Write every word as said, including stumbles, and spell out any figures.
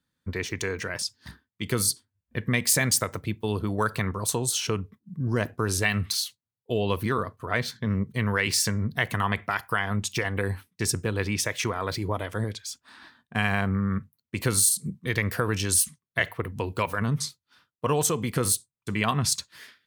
issue to address, because it makes sense that the people who work in Brussels should represent all of Europe, right? In in race and economic background, gender, disability, sexuality, whatever it is. Um, because it encourages equitable governance, but also because, to be honest,